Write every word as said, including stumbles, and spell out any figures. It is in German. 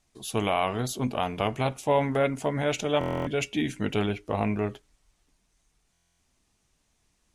Solaris und andere Plattformen werden vom Hersteller mal wieder stiefmütterlich behandelt.